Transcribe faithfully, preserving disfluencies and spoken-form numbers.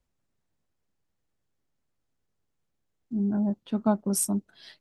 Evet, çok haklısın.